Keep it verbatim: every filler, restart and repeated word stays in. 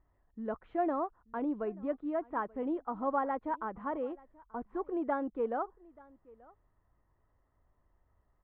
लक्षणं आणि वैद्यकीय चाचणी अहवालाच्या आधारे अचूक निदान केलं